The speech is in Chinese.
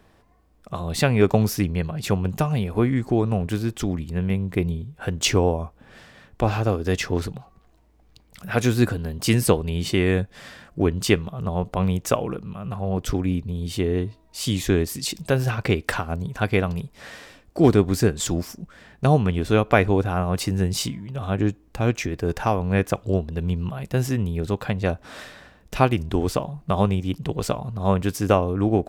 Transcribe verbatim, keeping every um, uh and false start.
呃，像一个公司里面嘛，以前我们当然也会遇过那种，就是助理那边给你很求啊，不知道他到底在求什么。他就是可能经手你一些文件嘛，然后帮你找人嘛，然后处理你一些细碎的事情，但是他可以卡你，他可以让你过得不是很舒服。然后我们有时候要拜托他，然后轻声细语，然后他就他就觉得他好像在掌握我们的命脉。但是你有时候看一下他领多少，然后你领多少，然后你就知道，如果